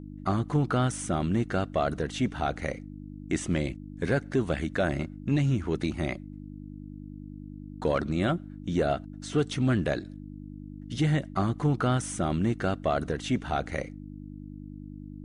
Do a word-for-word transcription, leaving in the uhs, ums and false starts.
आंखों का सामने का पारदर्शी भाग है। इसमें रक्त वाहिकाएं नहीं होती हैं। कॉर्निया या स्वच्छ मंडल, यह आंखों का सामने का पारदर्शी भाग है।